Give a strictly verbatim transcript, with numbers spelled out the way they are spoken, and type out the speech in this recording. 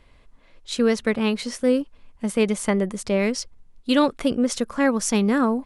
she whispered anxiously as they descended the stairs. "You don't think Mister Clare will say no?"